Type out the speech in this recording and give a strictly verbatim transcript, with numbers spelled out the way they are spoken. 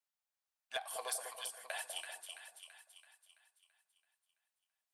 لا خلاص احكي.